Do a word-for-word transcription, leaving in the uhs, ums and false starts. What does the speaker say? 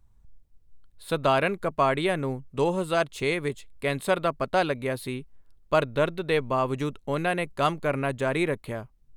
ਸਧਾਰਨ ਕਪਾਡੀਆ ਨੂੰ ਦੋ ਹਜ਼ਾਰ ਛੇ ਵਿੱਚ ਕੈਂਸਰ ਦਾ ਪਤਾ ਲੱਗਿਆ ਸੀ, ਪਰ ਦਰਦ ਦੇ ਬਾਵਜੂਦ ਉਨ੍ਹਾਂ ਨੇ ਕੰਮ ਕਰਨਾ ਜਾਰੀ ਰੱਖਿਆ।